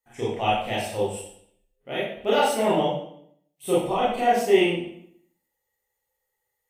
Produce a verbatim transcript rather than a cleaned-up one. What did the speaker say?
actual podcast host, right? But that's normal. So podcasting